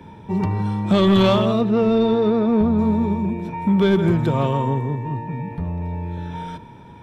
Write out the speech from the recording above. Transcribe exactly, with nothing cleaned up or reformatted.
Another baby doll